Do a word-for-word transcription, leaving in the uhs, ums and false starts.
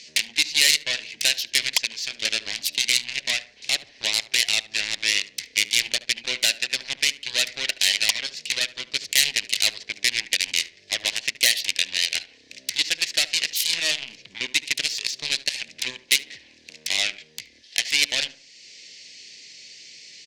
M T C आई और Hitachi payment services द्वारा launch की गई है। और अब वहाँ पे आप जहाँ पे एटीएम का पिन कोड डालते हैं तो वहाँ पे एक क्यूआर कोड आएगा और उस क्यूआर कोड को स्कैन करके आप उस पर पेमेंट करेंगे और वहाँ से कैश निकल जाएगा। ये सर्विस काफ़ी अच्छी है और ब्लूटिक की तरफ से इसको मिलता है ब्लूटिक। और ऐसे ही और